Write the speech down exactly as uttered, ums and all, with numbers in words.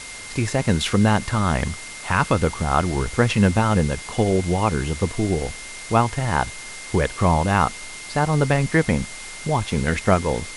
sixty seconds from that time, half of the crowd were threshing about in the cold waters of the pool, while Tad, who had crawled out, sat on the bank dripping, watching their struggles.